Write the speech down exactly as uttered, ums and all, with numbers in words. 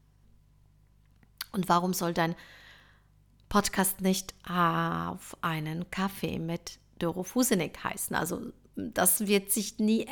Und warum soll dein Podcast nicht auf einen Kaffee mit Doro Fusenek heißen? Also das wird sich nie